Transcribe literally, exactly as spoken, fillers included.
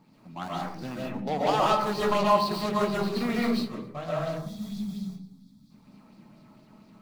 Mas sendo louvados o nosso Senhor Jesus Cristo.